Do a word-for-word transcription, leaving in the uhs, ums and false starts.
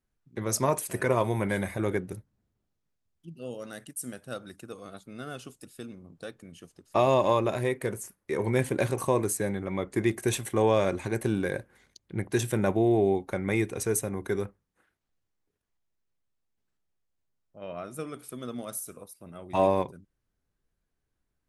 يبقى اسمها تفتكرها عموما يعني حلوة جدا. اكيد اه، انا اكيد سمعتها قبل كده عشان انا شفت الفيلم، متاكد اني شفت الفيلم اه اه، يعني. لا هي كانت اغنية في الاخر خالص يعني لما ابتدي يكتشف اللي هو الحاجات اللي نكتشف ان ابوه كان ميت اساسا وكده. اه، عايز اقول لك الفيلم ده مؤثر اصلا قوي اه، جدا.